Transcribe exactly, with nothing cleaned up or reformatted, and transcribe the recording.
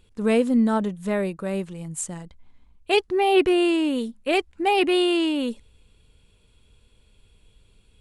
The raven nodded very gravely and said, "It may be! It may be!"